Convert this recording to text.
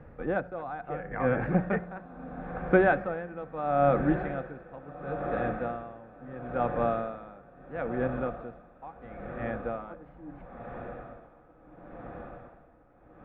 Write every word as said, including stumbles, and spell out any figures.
But yeah, so I, I yeah. so yeah, so I ended up uh, reaching out to his publicist, and um, we ended up, uh, yeah, we ended up just talking, and. Uh,